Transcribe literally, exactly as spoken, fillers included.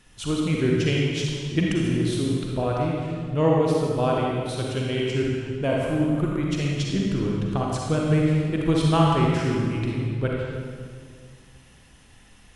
This was neither changed into the assumed body, nor was the body of such a nature that food could be changed into it. Consequently, it was not a true eating, but